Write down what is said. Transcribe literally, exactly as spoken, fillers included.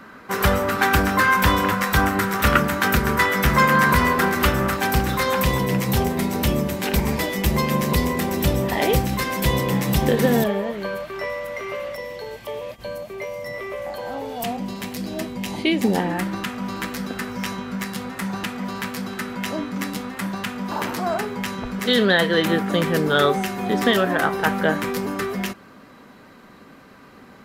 She's mad. She's mad because they just cleaned her nails. She's playing with her alpaca.